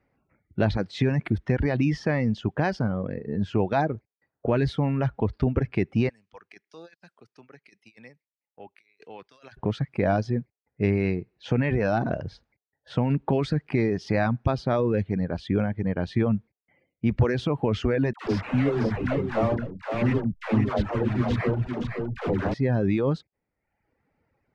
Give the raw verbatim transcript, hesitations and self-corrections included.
las acciones que usted realiza en su casa, en su hogar, cuáles son las costumbres que tienen, porque todas estas costumbres que tienen o, que, o todas las cosas que hacen eh, son heredadas, son cosas que se han pasado de generación a generación. Y por eso Josué le dijo, gracias a Dios,